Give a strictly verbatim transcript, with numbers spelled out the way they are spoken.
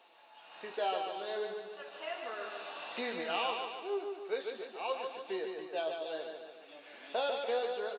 two thousand eleven. September. Excuse me, August. August the fifth, two thousand eleven. Hunt Cubs are up